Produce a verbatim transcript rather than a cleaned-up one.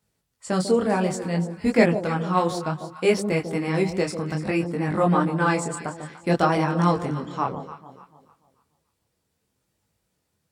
Se on surrealistinen, hykerryttävän hauska, esteettinen ja yhteiskuntakriittinen romaani naisesta, jota ajaa nautinnon halu.